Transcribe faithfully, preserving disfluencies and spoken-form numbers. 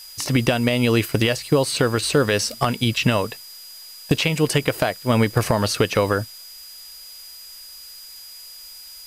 It's to be done manually for the S Q L Server service on each node. The change will take effect when we perform a switchover.